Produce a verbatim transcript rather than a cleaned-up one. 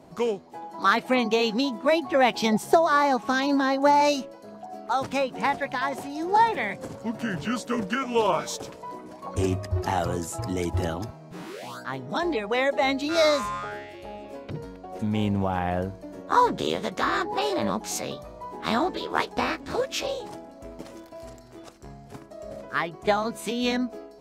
Go. My friend gave me great directions, so I'll find my way. Okay, Patrick, I'll see you later. Okay, just don't get lost. Eight hours later. I wonder where Benji is. Meanwhile... Oh dear, the dog made an oopsie. I'll be right back, Poochie. I don't see him.